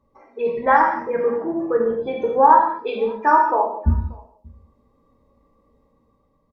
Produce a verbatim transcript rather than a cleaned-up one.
est plat et recouvre les pieds droits et le tympan.